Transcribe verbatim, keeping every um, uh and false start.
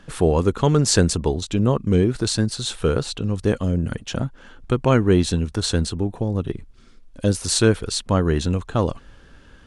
For the common sensibles do not move the senses first and of their own nature, but by reason of the sensible quality, as the surface by reason of colour.